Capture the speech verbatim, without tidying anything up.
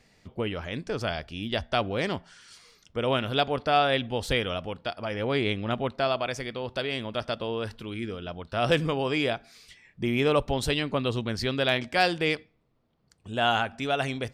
cuello a gente. O sea, aquí ya está bueno. Pero bueno, es la portada del vocero. La portada, by the way, en una portada parece que todo está bien, en otra está todo destruido. En la portada del Nuevo Día, divido los ponceños en cuanto a suspensión del alcalde. La activa las investigaciones.